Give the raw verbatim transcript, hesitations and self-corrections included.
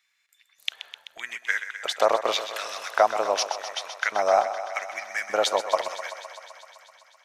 Winnipeg està representada a la Cambra dels Comuns del Canadà per vuit membres del Parlament.